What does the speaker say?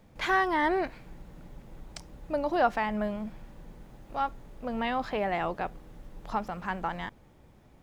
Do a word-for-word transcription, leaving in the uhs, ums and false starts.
ถ้างั้นมึงก็คุยกับแฟนมึงว่ามึงไม่โอเคแล้วกับความสัมพันธ์ตอนเนี้ย